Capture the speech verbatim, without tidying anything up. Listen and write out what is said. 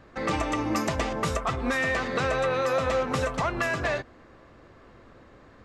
अपने अंदर